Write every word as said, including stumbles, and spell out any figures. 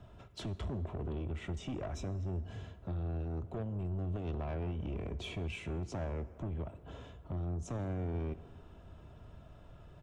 最痛苦的一个时期啊，相信呃光明的未来也确实在不远。嗯、呃，在